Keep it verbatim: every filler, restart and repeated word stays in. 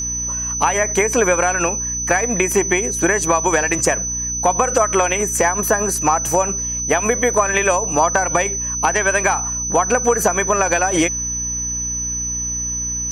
ఆయా కేసుల వివరాలను క్రైమ్ డీసీపీ సురేష్ బాబు వెల్లడించారు. కొబ్బరి తోటలోని శాంసంగ్ స్మార్ట్ ఫోన్, ఎంవిపి కాలనీలో మోటార్ బైక్, అదేవిధంగా వడ్లపూడి సమీపంలో గల